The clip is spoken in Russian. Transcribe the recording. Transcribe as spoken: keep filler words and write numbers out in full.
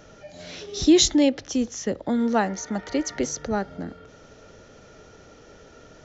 хищные птицы онлайн смотреть бесплатно